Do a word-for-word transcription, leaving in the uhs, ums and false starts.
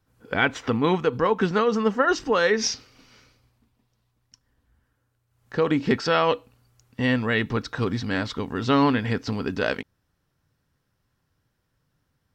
That's the move that broke his nose in the first place. Cody kicks out, and Rey puts Cody's mask over his own and hits him with a diving.